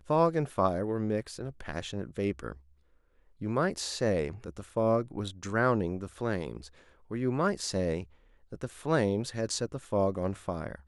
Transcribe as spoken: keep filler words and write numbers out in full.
Fog and fire were mixed in a passionate vapor. You might say that the fog was drowning the flames, or you might say that the flames had set the fog on fire.